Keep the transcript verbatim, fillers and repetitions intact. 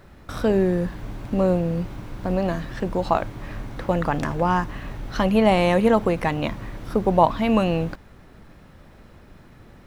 คือมึงแป๊บนึงนะคือกูขอทวนก่อนนะว่าครั้งที่แล้วที่เราคุยกันเนี่ยคือกูบอกให้มึง